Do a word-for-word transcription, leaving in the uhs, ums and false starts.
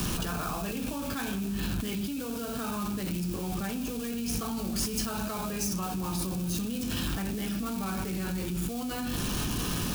պատճառը ավելի խորքային, ներքին լորձաթաղանթներից, բրոնխային ճյուղերի ստամոքսից, հատկապես վատ մարսողությունից, այդ նեղման բակտերիաների ֆոնը